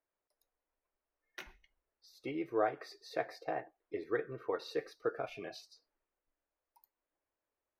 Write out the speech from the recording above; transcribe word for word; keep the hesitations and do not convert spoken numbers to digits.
Steve Reich's sextet is written for six percussionists.